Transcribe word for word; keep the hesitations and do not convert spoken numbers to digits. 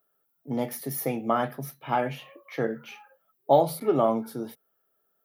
next to Saint Michael's Parish Church, also belonged to the